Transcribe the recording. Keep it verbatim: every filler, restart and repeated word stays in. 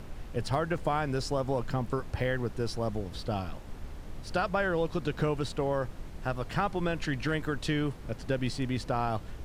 It's hard to find this level of comfort paired with this level of style. Stop by your local Tacova store, have a complimentary drink or two, that's W C B style,